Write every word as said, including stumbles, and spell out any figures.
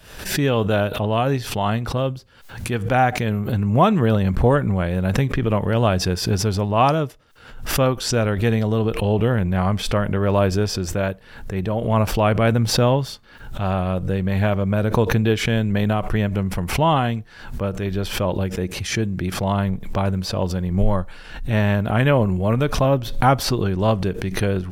feel that a lot of these flying clubs give back in, in one really important way, and I think people don't realize this, is there's a lot of folks that are getting a little bit older, and now I'm starting to realize this, is that they don't want to fly by themselves. Uh, they may have a medical condition, may not preempt them from flying, but they just felt like they shouldn't be flying by themselves anymore. And I know in one of the clubs, absolutely loved it, because